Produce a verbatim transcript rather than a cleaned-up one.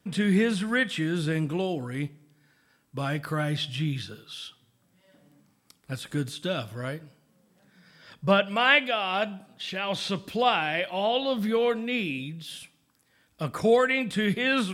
to his riches and glory by Christ Jesus. That's good stuff, right? But my God shall supply all of your needs according to his